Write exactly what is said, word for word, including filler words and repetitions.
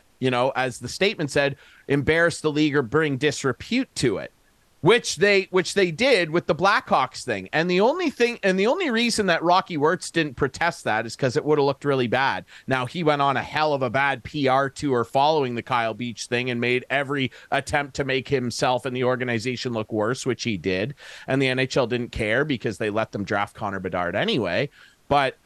you know, as the statement said, embarrass the league or bring disrepute to it, which they which they did with the Blackhawks thing. And the only thing and the only reason that Rocky Wirtz didn't protest that is because it would have looked really bad. Now, he went on a hell of a bad P R tour following the Kyle Beach thing and made every attempt to make himself and the organization look worse, which he did. And the N H L didn't care because they let them draft Connor Bedard anyway. But